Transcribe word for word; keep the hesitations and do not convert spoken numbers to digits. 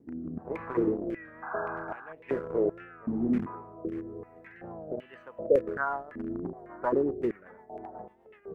Okay. मुझे सबसे अच्छा